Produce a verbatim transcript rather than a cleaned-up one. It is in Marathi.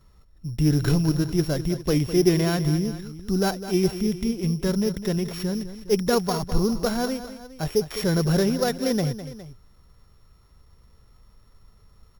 दीर्घ मुदतीसाठी पैसे देण्याआधी तुला ए सी टी इंटरनेट कनेक्शन एकदा वापरून पहावे असे क्षणभरही वाटले नाही.